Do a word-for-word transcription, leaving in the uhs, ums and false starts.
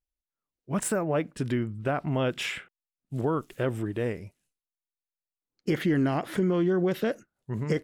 What's that like to do that much work every day? If you're not familiar with it, mm-hmm. it